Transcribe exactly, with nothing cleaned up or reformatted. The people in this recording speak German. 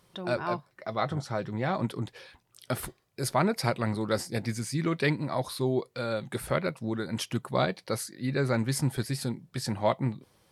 äh, äh, Erwartungshaltung, ja. Und, und äh, es war eine Zeit lang so, dass ja dieses Silo-Denken auch so äh, gefördert wurde, ein Stück weit, dass jeder sein Wissen für sich so ein bisschen horten